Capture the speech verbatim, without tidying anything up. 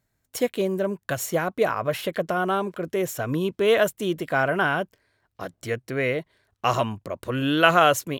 तथ्यकेन्द्रं कस्यापि आवश्यकतानां कृते समीपे अस्ति इति कारणात् अद्यत्वे अहं प्रफुल्लः अस्मि।